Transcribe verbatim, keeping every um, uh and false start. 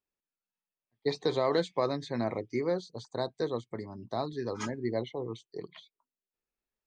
Aquestes obres poden ser narratives, abstractes o experimentals i dels més diversos estils.